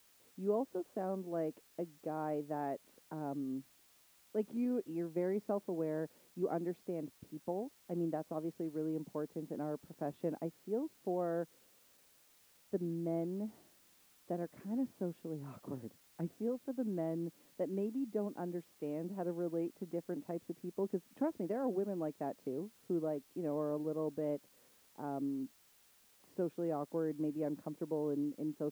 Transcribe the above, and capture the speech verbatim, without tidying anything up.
You also sound like a guy that, um, like you, you're very self-aware. You understand people. I mean, that's obviously really important in our profession. I feel for the men that are kind of socially awkward. I feel for the men that maybe don't understand how to relate to different types of people. Because trust me, there are women like that too, who like, you know, are a little bit um, socially awkward, maybe uncomfortable in, in social